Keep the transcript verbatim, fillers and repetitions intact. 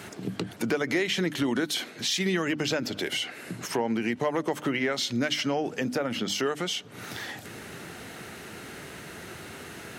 The delegation included senior representatives from the Republic of Korea's National Intelligence Service